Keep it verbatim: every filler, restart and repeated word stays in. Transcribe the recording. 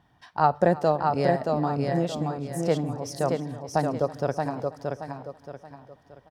A preto, a preto je môj dnešný ctený hosťom pani doktorka, doktorka, doktorka, doktorka.